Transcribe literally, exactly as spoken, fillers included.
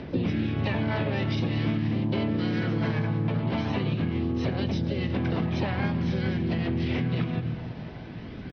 Direction in my life, I see such difficult times ahead.